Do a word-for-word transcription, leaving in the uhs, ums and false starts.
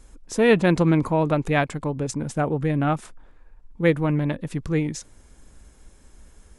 Say a gentleman called on theatrical business. That will be enough. Wait one minute, if you please.